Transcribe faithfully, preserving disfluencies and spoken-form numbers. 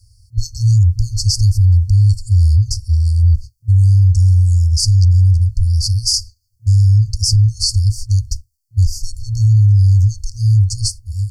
Getting a bunch of stuff on the back end um, around the, uh, the sales management process, and some new stuff that we think we're doing live right now just